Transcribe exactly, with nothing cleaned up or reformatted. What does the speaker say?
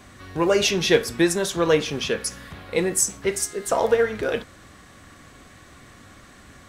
relationships, business relationships, and it's it's it's all very good.